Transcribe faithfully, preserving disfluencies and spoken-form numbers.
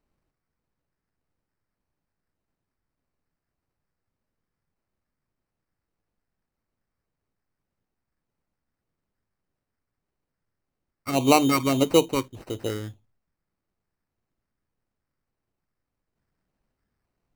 Ablam da ablam da çok korkmuştu tabii.